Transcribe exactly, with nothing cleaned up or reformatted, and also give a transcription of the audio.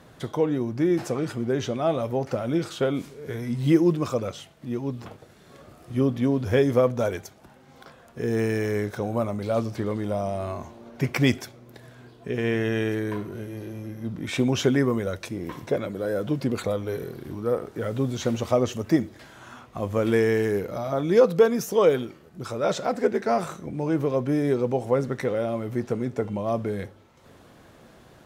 שכל יהודי צריך מדי שנה לעבור תהליך של ייעוד מחדש. ייעוד, יוד, יוד, ה' ו' ד'. כמובן, המילה הזאת היא לא מילה תקנית. שימוש שלי במילה, כי כן, המילה יהדות היא בכלל, יהדות זה שם של אחד השבטים. אבל להיות בן ישראל מחדש, עד כדי כך, מורי ורבי, רב אורח וייסבקר היה מביא תמיד את הגמרא ב...